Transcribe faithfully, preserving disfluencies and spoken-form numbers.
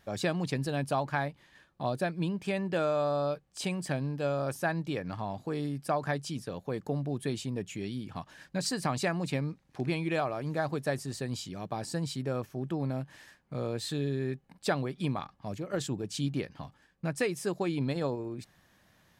呃，现在目前正在召开哦，在明天的清晨的三点哈，会召开记者会，公布最新的决议哈。那市场现在目前普遍预料了，应该会再次升息啊，把升息的幅度呢，呃，是降为一码，好，就二十五个基点哈。那这一次会议没有